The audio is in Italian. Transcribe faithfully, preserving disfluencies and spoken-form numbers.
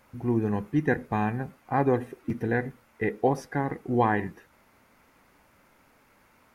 Includono Peter Pan, Adolf Hitler e Oscar Wilde.